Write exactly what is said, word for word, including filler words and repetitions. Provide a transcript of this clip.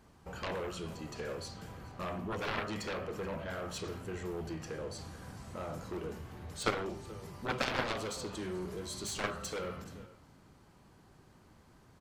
colors or details. Um, well, they are detailed, but they don't have sort of visual details uh, included. So what that allows us to do is to start to